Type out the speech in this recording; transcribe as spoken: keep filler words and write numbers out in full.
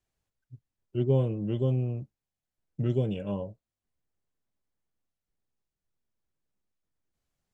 물건, 물건, 물건이야. 어.